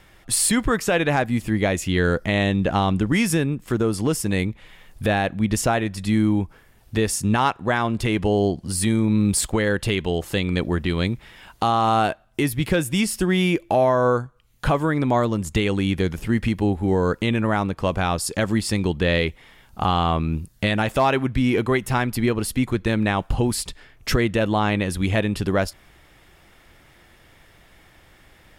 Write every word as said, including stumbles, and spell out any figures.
Super excited to have you three guys here. And um, the reason for those listening that we decided to do this not round table, Zoom square table thing that we're doing uh, is because these three are covering the Marlins daily. They're the three people who are in and around the clubhouse every single day. Um, and I thought it would be a great time to be able to speak with them now post trade deadline as we head into the rest